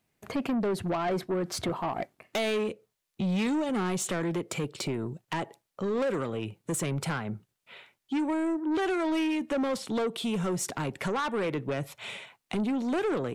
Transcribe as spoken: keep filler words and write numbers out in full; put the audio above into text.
taken those wise words to heart. A, you and I started at Take Two at literally the same time. You were literally the most low-key host I'd collaborated with, and you literally